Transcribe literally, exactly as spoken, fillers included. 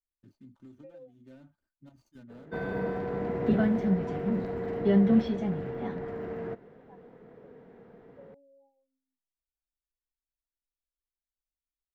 incluso la Liga Nacional. 이번 정류장은 연동시장입니다.